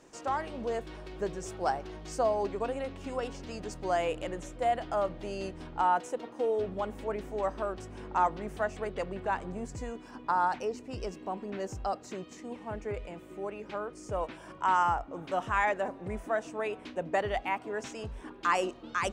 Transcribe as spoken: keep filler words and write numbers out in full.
Starting with the display. So you're going to get a Q H D display, and instead of the uh, typical one forty-four hertz uh, refresh rate that we've gotten used to, uh, H P is bumping this up to two hundred forty hertz. So uh, the higher the refresh rate, the better the accuracy. I, I